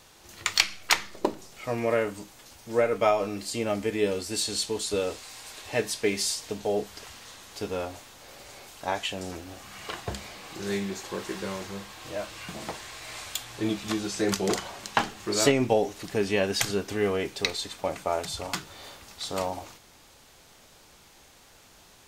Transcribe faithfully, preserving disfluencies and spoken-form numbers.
From what I've read about and seen on videos, this is supposed to headspace the bolt to the action. And then you just torque it down, huh? Yeah. And you could use the same bolt for that? Same bolt, because yeah, this is a three oh eight to a six point five, so so